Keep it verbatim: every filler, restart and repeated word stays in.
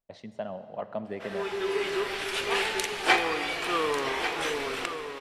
عشرين سنة وأرقام زي كده.